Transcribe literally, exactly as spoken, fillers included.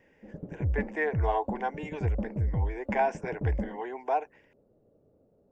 De repente lo hago con amigos, de repente me voy de casa, de repente me voy a un bar.